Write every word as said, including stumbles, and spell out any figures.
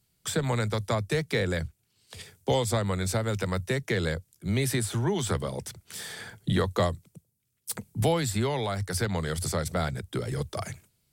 semmoinen tota, tekele, Paul Simonin säveltämä tekele missis Roosevelt, joka voisi olla ehkä semmoinen, josta saisi väännettyä jotain.